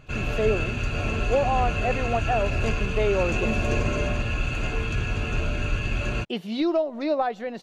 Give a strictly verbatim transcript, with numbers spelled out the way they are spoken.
sailing, or on everyone else thinking they are against you. If you don't realize you're in a